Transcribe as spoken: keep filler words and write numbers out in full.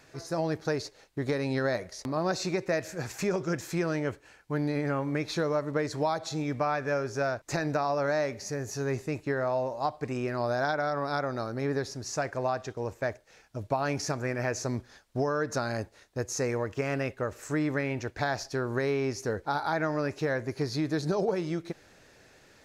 It's the only place you're getting your eggs. Unless you get that feel-good feeling of when, you know, make sure everybody's watching you buy those uh, ten dollar eggs, and so they think you're all uppity and all that. I don't, I don't know. Maybe there's some psychological effect of buying something that has some words on it that say organic or free range or pasture raised, or I, I don't really care, because you, there's no way you can